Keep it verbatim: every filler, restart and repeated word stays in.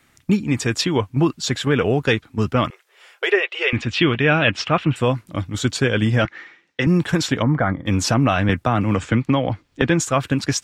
ni initiativer mod seksuelle overgreb mod børn. Og et af de her initiativer, det er, at straffen for, og nu citerer jeg lige her, anden kønslig omgang end samleje med et barn under femten år, ja, den straf, den skal